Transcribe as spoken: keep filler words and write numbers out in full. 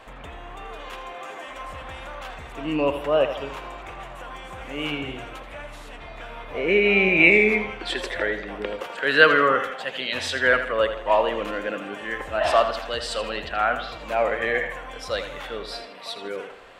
Give him more flex, man. Hey. Hey, hey. This shit's crazy, bro. It's crazy that we were checking Instagram for like Bali when we were gonna move here. And I saw this place so many times. And now we're here. It's like, it feels surreal.